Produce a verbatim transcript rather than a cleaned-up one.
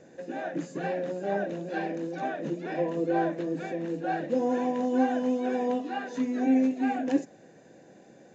شیرینی